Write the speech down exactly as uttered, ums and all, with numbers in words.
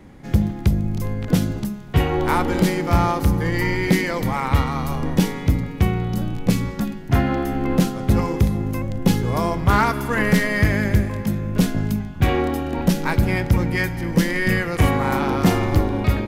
I believe I'll stay a while. A toast to all my friends. I can't forget to wear a smile.